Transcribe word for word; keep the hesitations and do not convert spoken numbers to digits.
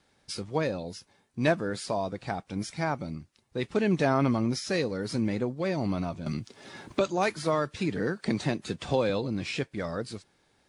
of whales, never saw the captain's cabin. They put him down among the sailors and made a whaleman of him. But like Tsar Peter, content to toil in the shipyards of